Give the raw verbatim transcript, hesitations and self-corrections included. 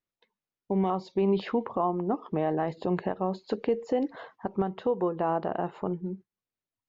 Um aus wenig Hubraum noch mehr Leistung herauszukitzeln, hat man Turbolader erfunden.